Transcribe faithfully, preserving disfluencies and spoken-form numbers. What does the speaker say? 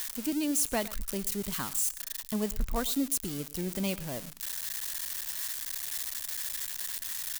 The good news spread quickly through the house, and with proportionate speed through the neighborhood.